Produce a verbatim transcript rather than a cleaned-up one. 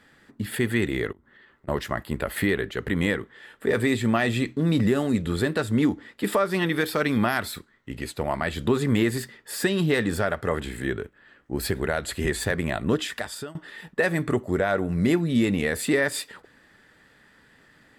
e fevereiro. Na última quinta-feira, dia primeiro, foi a vez de mais de um milhão e duzentos mil que fazem aniversário em março e que estão há mais de doze meses sem realizar a prova de vida. Os segurados que recebem a notificação devem procurar o Meu I N S S